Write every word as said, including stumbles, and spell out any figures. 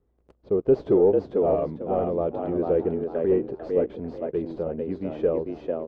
So with this tool, um, what I'm allowed to do is I can create selections based on U V shell,